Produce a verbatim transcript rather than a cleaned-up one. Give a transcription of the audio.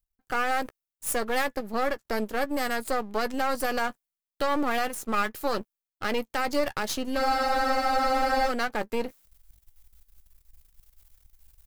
काळांत सगळ्यांत व्हड तंत्रज्ञानाचो बदलाव जाला तो म्हळ्यार स्मार्टफोन आनी ताजेर आशिल्लो फोना खातीर